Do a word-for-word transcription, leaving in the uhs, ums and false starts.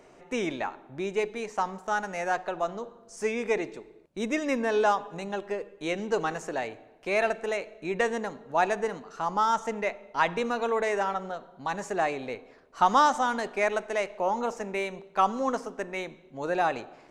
എത്തിയില്ല. B J P സംസ്ഥാന നേതാക്കൾ വന്നു സ്വീകരിച്ചു. ഇതിൽ നിന്നെല്ലാം നിങ്ങൾക്ക് എന്ത് മനസ്സിലായി? കേരളത്തിലെ ഇടതിനും വലതിനും ഹമാസിൻ്റെ അടിമകളുടേതാണെന്ന് മനസ്സിലായില്ലേ? ഹമാസാണ് കേരളത്തിലെ കോൺഗ്രസിൻ്റെയും കമ്മ്യൂണിസത്തിൻ്റെയും മുതലാളി.